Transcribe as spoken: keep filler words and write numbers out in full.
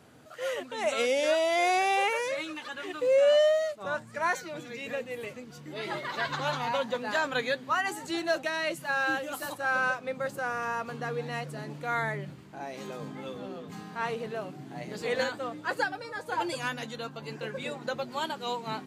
Eh. Nakadamdam ka. So, crush yung si Gino dili. Jam-jam ra gyud. Wala si Gino guys, uh, isa sa member sa Mandawi Nights and Carl. Hi, hello. Hello. Hi, hello. Hi, hello to. Asa kami nasa? Ani ana jud ang pag-interview. Dapat mo ana ka nga